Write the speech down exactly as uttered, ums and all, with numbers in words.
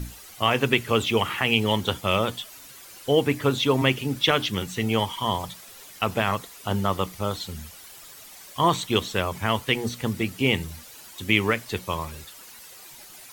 either because you're hanging on to hurt or because you're making judgments in your heart about another person. Ask yourself how things can begin to be rectified.